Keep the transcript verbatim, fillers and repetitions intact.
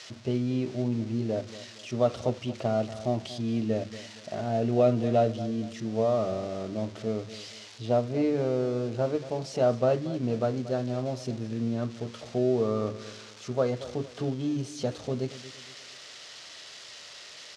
pays ou une ville, tu vois, tropicale, tranquille, euh, loin de la ville, tu vois. euh, donc, euh, j'avais euh, j'avais pensé à Bali, mais Bali dernièrement, c'est devenu un peu trop, euh, tu vois, il y a trop de touristes, il y a trop d'ex-